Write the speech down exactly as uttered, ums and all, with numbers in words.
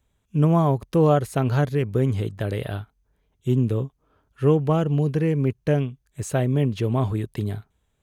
ᱱᱚᱶᱟ ᱚᱠᱛᱚ ᱟᱨ ᱥᱟᱸᱜᱷᱟᱨ ᱨᱮ ᱵᱟᱹᱧ ᱦᱮᱡ ᱫᱟᱲᱮᱭᱟᱜᱼᱟ ᱾ ᱤᱧ ᱫᱚ ᱨᱳᱵᱵᱟᱨ ᱢᱩᱫᱽᱨᱮ ᱢᱤᱫᱴᱟᱝ ᱮᱥᱟᱭᱱᱢᱮᱱᱴ ᱡᱚᱢᱟ ᱦᱩᱭᱩᱜ ᱛᱤᱧᱟ ᱾